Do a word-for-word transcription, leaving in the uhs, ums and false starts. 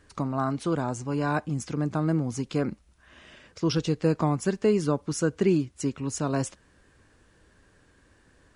lancu razvoja instrumentalne muzike. Slušat ćete koncerte iz opusa tri ciklusa Lest